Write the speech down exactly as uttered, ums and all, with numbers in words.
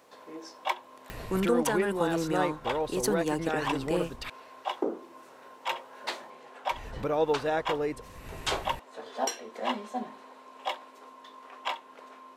운동장을 거닐며 예전 이야기를 하는데